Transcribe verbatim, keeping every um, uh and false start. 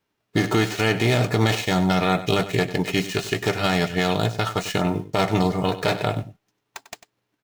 Bydd gweithredu argymellion ar adolygiad yn ceisio sicrhau y rheolaeth achosion barnwrol gadarn